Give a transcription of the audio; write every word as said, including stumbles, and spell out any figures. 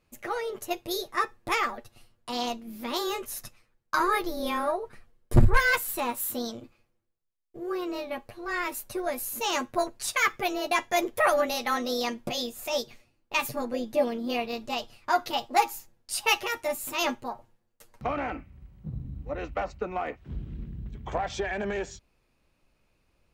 is going to be about advanced audio processing when it applies to a sample, chopping it up and throwing it on the M P C. That's what we're doing here today. Okay, let's check out the sample. Conan, what is best in life? To crush your enemies?